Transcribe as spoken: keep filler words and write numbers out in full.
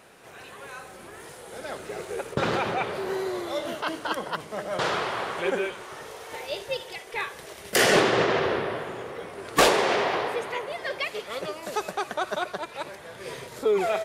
Parece caca. Se está haciendo caca.